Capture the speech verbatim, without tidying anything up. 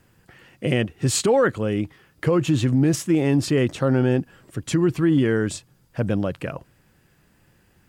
And historically, coaches who've missed the N C double A tournament for two or three years have been let go.